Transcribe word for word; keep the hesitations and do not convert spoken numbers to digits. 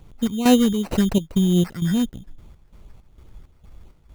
But why were these ten pig periods unhappy?